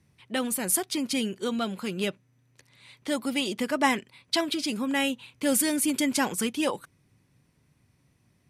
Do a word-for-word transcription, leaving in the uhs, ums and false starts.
đồng sản xuất chương trình Ươm mầm khởi nghiệp. Thưa quý vị, thưa các bạn, trong chương trình hôm nay, Thiều Dương xin trân trọng giới thiệu